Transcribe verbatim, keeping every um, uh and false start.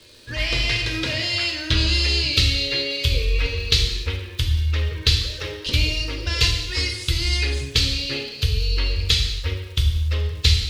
King might be sixty.